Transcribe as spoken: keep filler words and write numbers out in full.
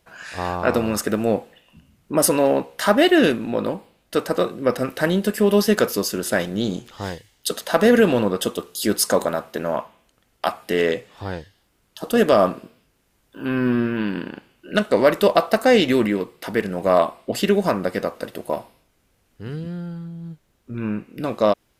だと思うんですけども、まあその食べるものと、たと、まあ、他人と共同生活をする際に、はい、ちょっと食べるものとちょっと気を使うかなっていうのはあって、はい、例えば、うーん、なんか割とあったかい料理を食べるのがお昼ご飯だけだったりとか、うーん、うん、なんか